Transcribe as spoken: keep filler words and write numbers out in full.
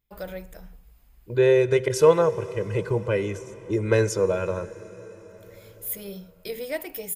Correcto. ¿De, de qué zona? Porque México es un país inmenso, la verdad. Sí, y fíjate que